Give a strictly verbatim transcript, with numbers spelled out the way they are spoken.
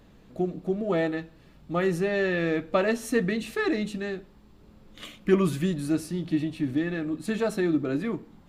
como, como é, né? Mas é, parece ser bem diferente, né? Pelos vídeos assim que a gente vê, né? No- Você já saiu do Brasil?